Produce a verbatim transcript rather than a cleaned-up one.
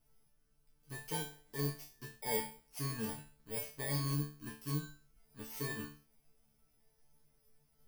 The top edge of Seymour was born in Licking, Missouri.